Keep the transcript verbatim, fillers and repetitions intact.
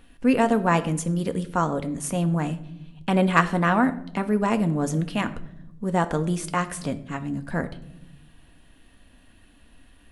Three other wagons immediately followed in the same way, and in half an hour every wagon was in camp, without the least accident having occurred.